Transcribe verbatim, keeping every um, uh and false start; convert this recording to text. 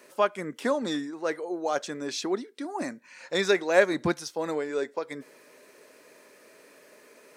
fucking kill me, like, watching this shit. What are you doing? And he's like laughing. He puts his phone away. He like fucking